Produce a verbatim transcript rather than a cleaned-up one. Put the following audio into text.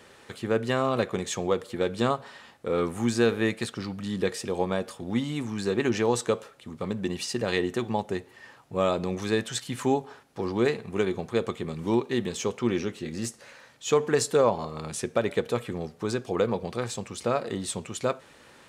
qui va bien, la connexion web qui va bien. Euh, vous avez, qu'est-ce que j'oublie, l'accéléromètre, oui, vous avez le gyroscope qui vous permet de bénéficier de la réalité augmentée. Voilà, donc vous avez tout ce qu'il faut pour jouer, vous l'avez compris, à Pokémon Go et bien sûr tous les jeux qui existent sur le Play Store. Euh, ce n'est pas les capteurs qui vont vous poser problème, au contraire, ils sont tous là et ils sont tous là